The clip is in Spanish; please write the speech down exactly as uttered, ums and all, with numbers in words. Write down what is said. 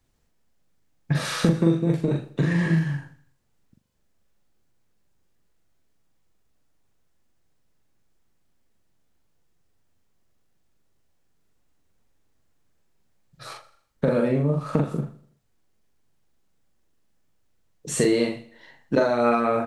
Ahora mismo. Sí. La,